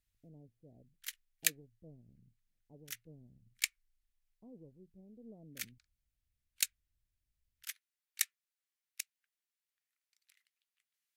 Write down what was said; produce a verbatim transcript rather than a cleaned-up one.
And I said, I will burn, I will burn. I will return to London.